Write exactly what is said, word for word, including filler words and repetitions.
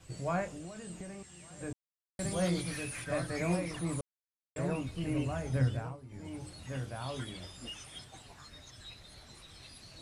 Why? What is getting the getting them to this that they don't see the, they don't see the light, their value, their value.